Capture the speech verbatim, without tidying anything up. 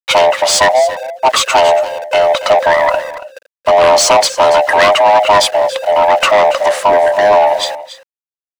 Change for sudden, extreme, and temporary. Allow sense by the gradual adjustment and a return to the full awareness.